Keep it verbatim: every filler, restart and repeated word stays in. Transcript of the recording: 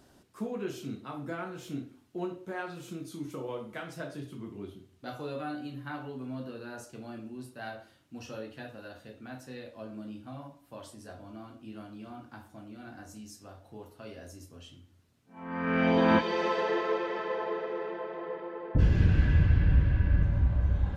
kurdischen, afghanischen und persischen Zuschauer ganz herzlich zu begrüßen. و خداوند این حق رو به ما داده است که ما امروز در مشارکت و در خدمت آلمانی‌ها، فارسی زبانان، ایرانیان، افغانیان عزیز و کردهای عزیز باشیم.